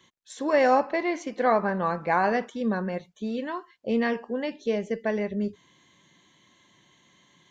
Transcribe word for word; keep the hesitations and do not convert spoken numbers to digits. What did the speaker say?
Sue opere si trovano a Galati, Mamertino e in alcune chiese palermitane.